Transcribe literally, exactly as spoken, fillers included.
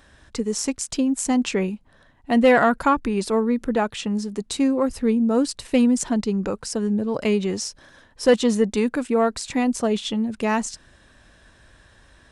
to the sixteenth century, and there are copies or reproductions of the two or three most famous hunting books of the Middle Ages, such as the Duke of York's translation of Gaston